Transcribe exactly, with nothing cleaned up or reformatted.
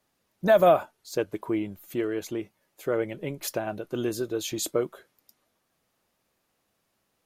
"Never!" said the Queen furiously, throwing an inkstand at the lizard as she spoke.